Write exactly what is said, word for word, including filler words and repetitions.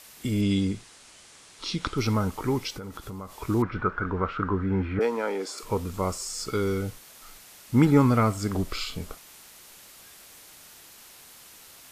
I ci, którzy mają klucz, ten, kto ma klucz do tego waszego więzienia, jest od was y, milion razy głupszy.